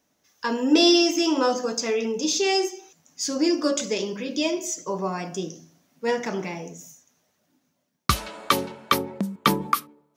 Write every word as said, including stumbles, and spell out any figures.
amazing mouth-watering dishes. So we'll go to the ingredients of our day. Welcome guys.